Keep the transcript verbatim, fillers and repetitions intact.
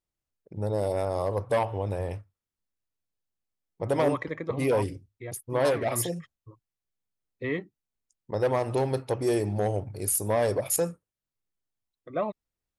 ان انا ارضعه وانا ايه، ما دام هو عندهم كده كده هم طبيعي يعني الصناعي هم يبقى مش احسن. ايه. ما دام عندهم الطبيعي امهم الصناعي يبقى احسن. لا